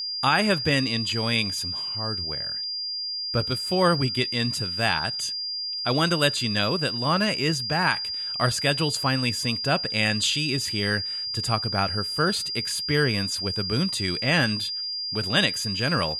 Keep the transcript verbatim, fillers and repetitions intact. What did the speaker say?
I have been enjoying some hardware. But before we get into that, I wanted to let you know that Lana is back. Our schedules finally synced up, and she is here to talk about her first experience with Ubuntu and with Linux in general.